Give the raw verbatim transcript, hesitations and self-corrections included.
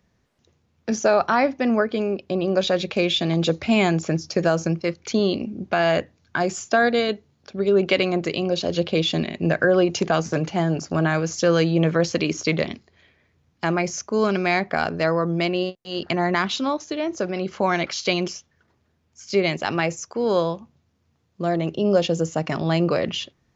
So I've been working in English education in Japan since two thousand fifteen, but I started really getting into English education in the early twenty tens when I was still a university student. At my school in America, there were many international students, so many foreign exchange students at my school learning English as a second language.